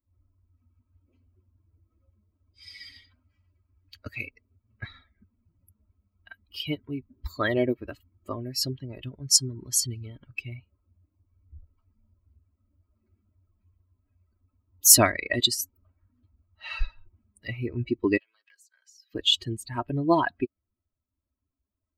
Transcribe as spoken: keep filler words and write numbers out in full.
Okay. Can't we plan it over the phone or something? I don't want someone listening in, okay? Sorry, I just... I hate when people get in my business, which tends to happen a lot.